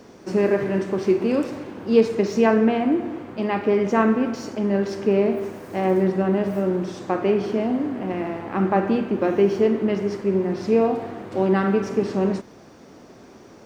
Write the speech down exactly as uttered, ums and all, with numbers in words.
de referents positius i especialment en aquells àmbits en els que eh, les dones doncs, pateixen, eh, han patit i pateixen més discriminació o en àmbits que són